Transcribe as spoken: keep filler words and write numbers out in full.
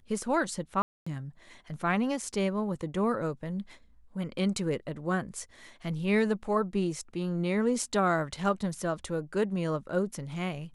His horse had followed him, and finding a stable with the door open, went into it at once, and here the poor beast, being nearly starved, helped himself to a good meal of oats and hay.